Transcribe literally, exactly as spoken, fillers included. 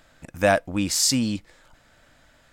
that we see